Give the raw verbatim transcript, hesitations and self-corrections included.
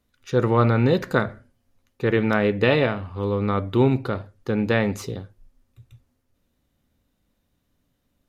Червона нитка – керівна ідея, головна думка, тенденція